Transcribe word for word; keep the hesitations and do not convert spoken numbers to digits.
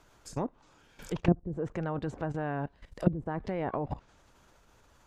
Ne? Ich glaube, das ist genau das, was er, und das sagt er ja auch